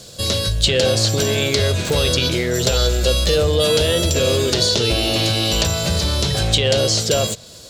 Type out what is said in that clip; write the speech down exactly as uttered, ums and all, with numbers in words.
Just lay your pointy ears on the pillow and go to sleep. Just a